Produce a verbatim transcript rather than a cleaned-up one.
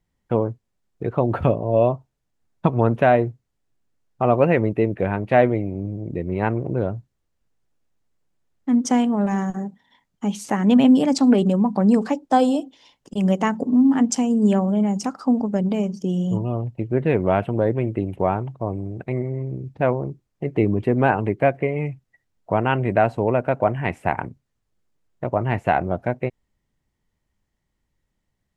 thôi, chứ không có học món chay. Hoặc là có thể mình tìm cửa hàng chay mình để mình ăn cũng được. Ăn chay hoặc là hải sản, nhưng mà em nghĩ là trong đấy nếu mà có nhiều khách Tây ấy thì người ta cũng ăn chay nhiều nên là chắc không có vấn đề gì. Đúng rồi, thì cứ thể vào trong đấy mình tìm quán. Còn anh theo anh tìm ở trên mạng thì các cái quán ăn thì đa số là các quán hải sản, các quán hải sản và các cái